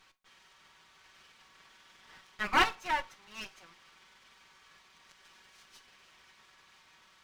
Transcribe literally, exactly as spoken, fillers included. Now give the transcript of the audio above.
Давайте отметим.